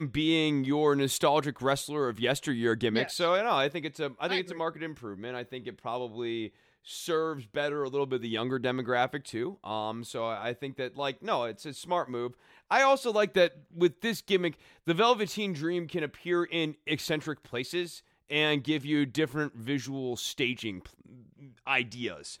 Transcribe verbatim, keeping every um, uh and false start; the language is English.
being your nostalgic wrestler of yesteryear gimmick. Yes. So, you know, I think it's a I think I it's agree. a market improvement. I think it probably serves better a little bit of the younger demographic too. Um, so I think that, like, no, it's a smart move. I also like that with this gimmick, the Velveteen Dream can appear in eccentric places and give you different visual staging ideas.